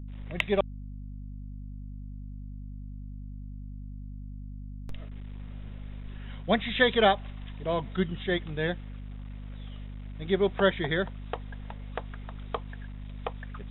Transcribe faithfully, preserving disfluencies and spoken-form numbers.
Why'd you get all Once you shake it up, get all good and shaken there, and give it a little pressure here.